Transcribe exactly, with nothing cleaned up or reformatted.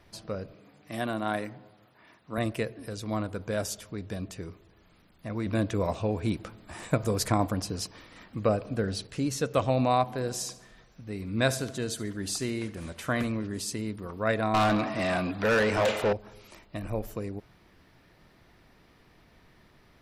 but Anna and I rank it as one of the best we've been to. And we've been to a whole heap of those conferences. But there's peace at the home office. The messages we received and the training we received were right on and very helpful, and hopefully